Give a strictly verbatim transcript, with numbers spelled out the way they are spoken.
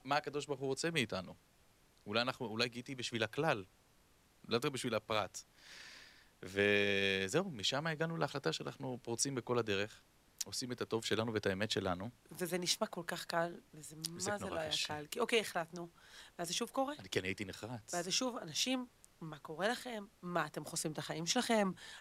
מה הקדוש ברוך הוא רוצה מאיתנו? אולי אנחנו, אולי גיתי בשביל הכלל, לא יותר בשביל הפרט. וזהו, משם הגענו להחלטה שאנחנו פורצים בכל הדרך, עושים את הטוב שלנו ואת האמת שלנו. וזה נשמע כל כך קל, וזה מה זה לא היה קל. כי אוקיי, החלטנו, ואז זה שוב קורה. אני כן הייתי נחרץ. ואז זה שוב, אנשים, מה קורה לכם? מה אתם חוסמים את החיים שלכם?